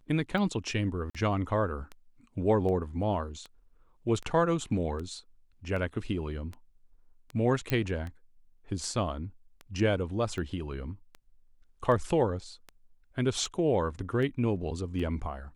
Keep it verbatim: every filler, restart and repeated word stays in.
In the council chamber of John Carter, warlord of Mars, was Tardos Mors, Jeddak of Helium, Mors Kajak, his son, Jed of Lesser Helium, Carthoris, and a score of the great nobles of the empire.